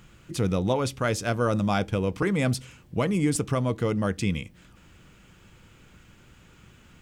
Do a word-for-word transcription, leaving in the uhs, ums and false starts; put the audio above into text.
or the lowest price ever on the MyPillow premiums when you use the promo code Martini.